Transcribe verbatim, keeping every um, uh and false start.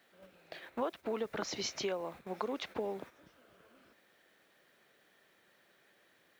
Вот пуля просвистела в грудь пол.